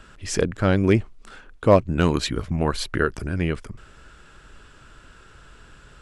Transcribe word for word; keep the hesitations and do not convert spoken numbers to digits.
he said kindly. God knows you have more spirit than any of them.